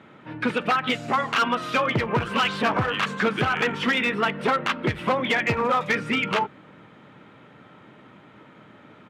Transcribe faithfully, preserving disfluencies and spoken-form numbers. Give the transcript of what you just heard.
Cause if I get burnt, I'ma show you what it's like to hurt. Cause I've been treated like dirt before you, and love is evil.